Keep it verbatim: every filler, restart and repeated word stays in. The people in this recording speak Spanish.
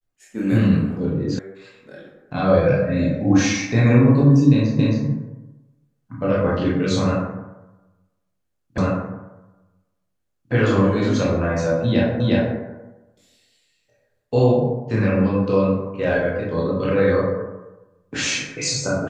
Sí, me- Mm, por eso. Dale. A ver, eh, ush, tener un botón de silencio para cualquier persona, pero solo puedes Ok. usarlo una vez al día. día. O tener un botón que haga que todos a tu alrededor. Ush, eso está